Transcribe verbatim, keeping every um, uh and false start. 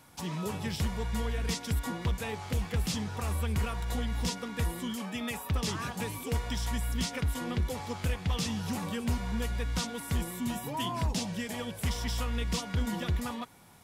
I moj je život, moja reč je skupa da je pogazim. Prazan grad kojim hodam, gde su ljudi nestali, gde su otišli svi kad su nam toliko trebali. Jug je lud negde, tamo svi su isti, ugerilci, šišane glave u jaknama.